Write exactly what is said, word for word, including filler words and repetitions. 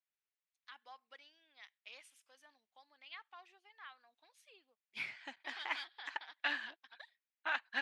Abobrinha, essas coisas eu não como nem a pau Juvenal, não consigo.